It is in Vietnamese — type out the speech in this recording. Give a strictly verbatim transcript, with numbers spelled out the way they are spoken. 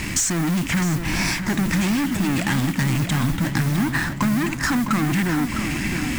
xương hay không. Theo tôi thấy thì ở tại trọ tôi ở, con nít không còn ra đường.